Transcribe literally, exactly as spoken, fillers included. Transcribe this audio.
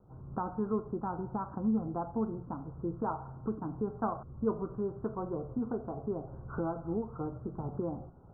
导致录取到离家很远的不理想的学校，不想接受，又不知是否有机会改变和如何去改变。